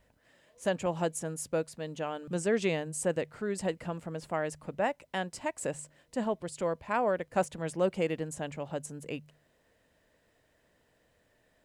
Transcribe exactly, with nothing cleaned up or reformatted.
Central Hudson spokesman John Mazurjian said that crews had come from as far as Quebec and Texas to help restore power to customers located in Central Hudson's eight